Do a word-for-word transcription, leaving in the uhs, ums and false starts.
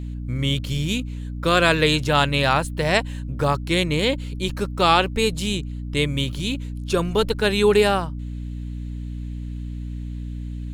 मिगी घरा लेई जाने आस्तै गाह्‌कै ने इक कार भेजी ते मिगी चंभत करी ओड़ेआ।